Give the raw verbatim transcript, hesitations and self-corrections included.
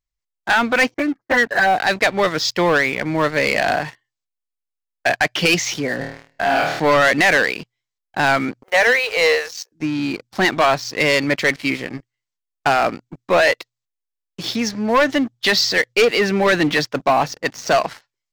Um, but I think that uh, I've got more of a story, and more of a uh, a case here uh, for Nettery. Um, Nettery is the plant boss in Metroid Fusion, um, but he's more than just. It is more than just the boss itself.